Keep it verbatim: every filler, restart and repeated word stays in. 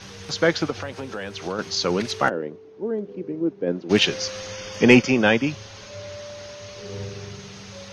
Prospects of the Franklin grants weren't so inspiring or in keeping with Ben's wishes. In eighteen ninety,